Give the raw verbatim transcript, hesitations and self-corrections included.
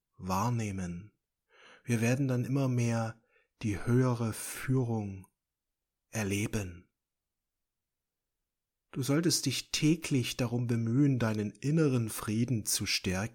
wahrnehmen. Wir werden dann immer mehr die höhere Führung erleben. Du solltest dich täglich darum bemühen, deinen inneren Frieden zu stärken.